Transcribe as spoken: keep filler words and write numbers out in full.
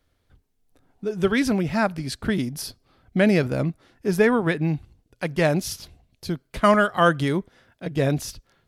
The, the reason we have these creeds, many of them, is they were written against, to counter-argue against